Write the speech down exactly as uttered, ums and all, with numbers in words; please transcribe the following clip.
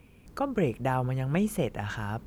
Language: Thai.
ก็เบรกดาวน์มันยังไม่เสร็จอะครับ